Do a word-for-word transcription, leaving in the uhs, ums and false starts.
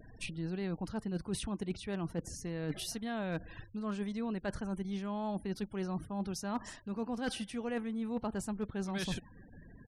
Je suis désolée, au contraire, t'es notre caution intellectuelle en fait. C'est, tu sais bien, euh, nous dans le jeu vidéo, on n'est pas très intelligents, on fait des trucs pour les enfants, tout ça. Donc au contraire, tu, tu relèves le niveau par ta simple présence. Je,